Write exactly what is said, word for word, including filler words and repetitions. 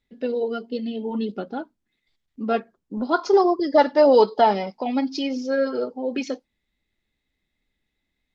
पे होगा कि नहीं वो नहीं पता, बट बहुत से लोगों के घर पे होता है, कॉमन चीज हो भी सकती